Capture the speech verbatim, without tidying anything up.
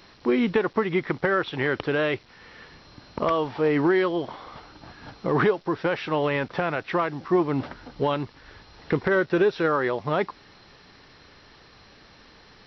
we did a pretty good comparison here today of a real a real professional antenna, tried and proven one, compared to this aerial. I